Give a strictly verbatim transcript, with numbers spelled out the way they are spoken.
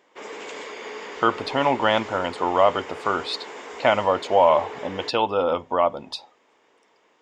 Her paternal grandparents were Robert the First, Count of Artois, and Matilda of Brabant.